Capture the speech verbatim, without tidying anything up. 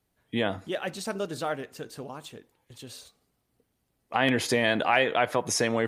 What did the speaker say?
Yeah. Yeah, I just have no desire to, to, to watch it. It's just... I understand. I, I felt the same way